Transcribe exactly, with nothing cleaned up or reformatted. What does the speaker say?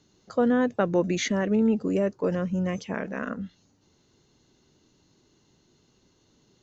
کند و با بیشرمی میگوید گناهی نکرده‌ام.